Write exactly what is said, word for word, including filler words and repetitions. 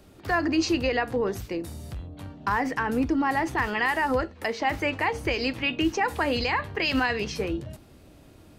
तो अगदी शिगेला पोहोचते. आज आम्ही तुम्हाला सांगणार आहोत अशाच एका सेलिब्रिटीच्या पहिल्या प्रेमाविषयी.